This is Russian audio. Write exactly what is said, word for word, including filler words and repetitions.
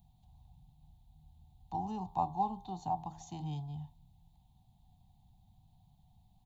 Плыл по городу запах сирени.